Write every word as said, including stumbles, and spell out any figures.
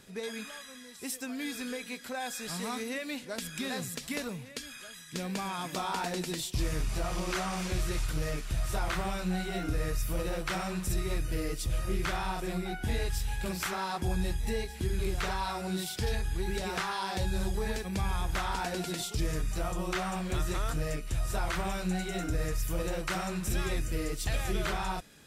baby. It's the music, make it classic shit, uh-huh. You hear me? Let's get 'em. Let's get 'em. Your mind is a strip, double long as it click. Start running your lips, put a gun to your bitch. We vibe and we pitch, come slob on the dick. You get die on the strip, we get high in the whip. My vibe is a strip, double long as it click. Start running your lips, put a gun to your bitch. We vibe.